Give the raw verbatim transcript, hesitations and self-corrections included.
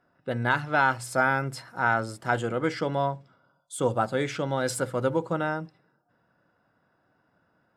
به نحو احسنت از تجارب شما، صحبت‌های شما استفاده بکنن